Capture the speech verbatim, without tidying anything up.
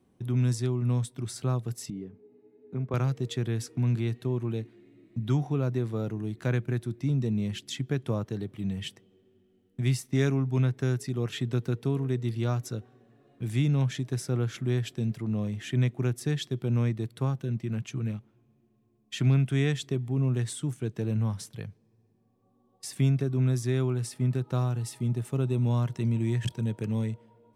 Dumnezeul nostru, slavă ție! Împărate Ceresc, Mângâietorule, Duhul adevărului, care pretutindeni ești și pe toate le plinești, vistierul bunătăților și dătătorule de viață, vino și te sălășluiește întru noi și ne curățește pe noi de toată întinăciunea și mântuiește bunule sufletele noastre. Sfinte Dumnezeule, Sfinte tare, Sfinte fără de moarte, miluiește-ne pe noi,